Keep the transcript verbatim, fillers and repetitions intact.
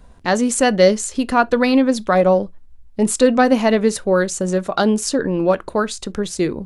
As he said this, he caught the rein of his bridle and stood by the head of his horse as if uncertain what course to pursue.